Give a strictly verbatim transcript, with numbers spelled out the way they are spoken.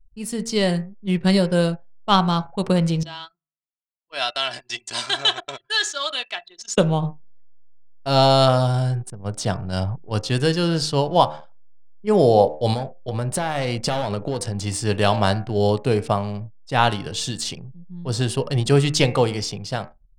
第一次见女朋友的爸妈会不会很紧张？会啊，当然很紧张。那时候的感觉是什么？呃，怎么讲呢？我觉得就是说，哇，因为我我们我们在交往的过程，其实聊蛮多对方家里的事情，嗯、或是说，你就会去建构一个形象。